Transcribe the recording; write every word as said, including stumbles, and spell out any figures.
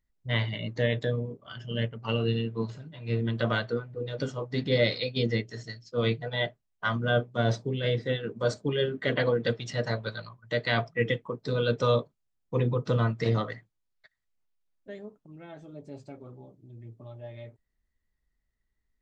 হ্যাঁ হ্যাঁ, এটা এটাও আসলে একটা ভালো জিনিস বলছেন, এঙ্গেজমেন্টটা বাড়াতে হবে। দুনিয়া তো সব দিকে এগিয়ে যাইতেছে, তো এখানে আমরা বা স্কুল লাইফের বা স্কুলের ক্যাটাগরিটা পিছিয়ে থাকবে কেন? এটাকে আপডেটেড করতে হলে তো পরিবর্তন আনতেই হবে। যাই হোক, আমরা আসলে চেষ্টা করবো যদি কোনো জায়গায়